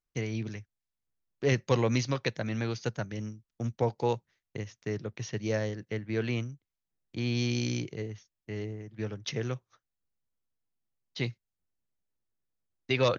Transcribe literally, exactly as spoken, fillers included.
Increíble. Eh, por lo mismo que también me gusta también un poco este, lo que sería el, el violín y este, el violonchelo. Sí. Digo,